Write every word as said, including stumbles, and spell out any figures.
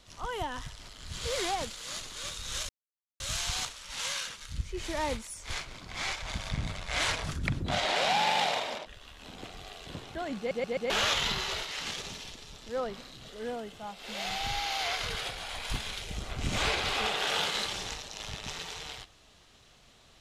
Oh yeah, see ribs. See shreds. Really dig, dig, dig. Really, really soft man.